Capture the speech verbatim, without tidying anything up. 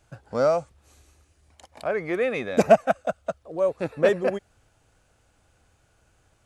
Well, I didn't get any then. Well, maybe we